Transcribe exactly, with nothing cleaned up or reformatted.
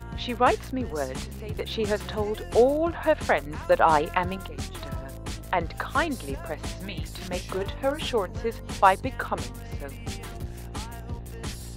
She writes me word to say that she has told all her friends that I am engaged to her, and kindly presses me to make good her assurances by becoming so.